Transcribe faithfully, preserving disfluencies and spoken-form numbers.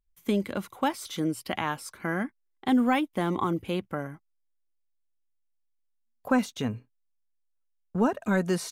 Think of questions to ask her and write them on paper. Question: What are the